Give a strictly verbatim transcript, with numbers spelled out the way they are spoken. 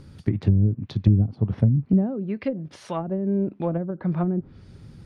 to to do that sort of thing? No, you could slot in whatever component